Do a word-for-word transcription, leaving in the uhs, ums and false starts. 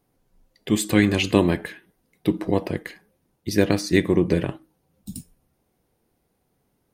"Tu stoi nasz domek, tu płotek i zaraz jego rudera."